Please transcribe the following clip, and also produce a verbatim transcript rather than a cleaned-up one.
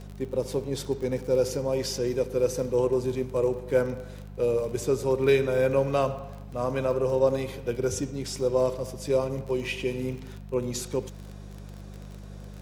ty pracovní skupiny, které se mají sejít a které jsem dohodl s Jiřím Paroubkem, aby se shodly nejenom na námi navrhovaných degresivních slevách na sociálním pojištění pro nízko